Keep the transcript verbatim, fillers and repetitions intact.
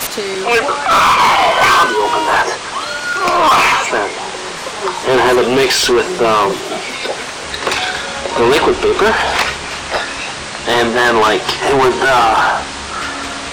two, one. Open that. And have it mixed with um, the liquid paper. And then, like, it would, uh,